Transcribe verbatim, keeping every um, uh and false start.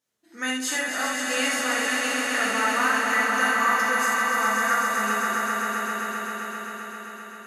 Mention a place by King Kababa and the northwest corner of New York.